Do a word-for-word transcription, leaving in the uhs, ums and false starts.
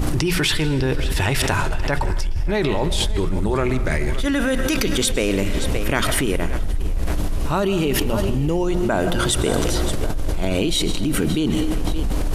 Die verschillende vijf talen. Daar komt hij. Nederlands door Noralie Beijer. Zullen we tikkertje spelen? Vraagt Vera. Harry heeft nog nooit buiten gespeeld. Hij zit liever binnen.